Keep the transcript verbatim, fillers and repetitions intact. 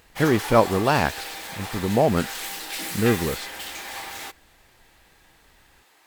Harry felt relaxed and for the moment nerveless.